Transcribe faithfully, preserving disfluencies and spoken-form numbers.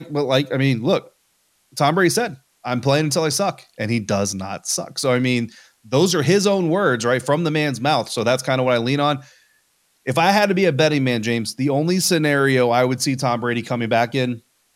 but like, I mean, look, Tom Brady said, I'm playing until I suck, and he does not suck. So, I mean, those are his own words, right, from the man's mouth. So that's kind of what I lean on. If I had to be a betting man, James, the only scenario I would see Tom Brady coming back in